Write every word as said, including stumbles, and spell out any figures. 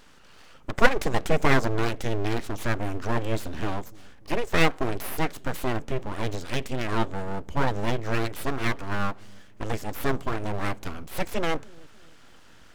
According to the two thousand nineteen National Center on Drug Use and Health, eighty-five point six percent of people ages eighteen and over reported they drank some alcohol at least at some point in their lifetime. sixty-nine